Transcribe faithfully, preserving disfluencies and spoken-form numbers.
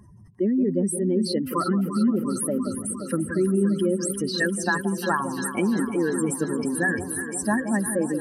They're your destination for unforgettable savings, from premium gifts to show-stopping flowers and irresistible desserts. Start by saving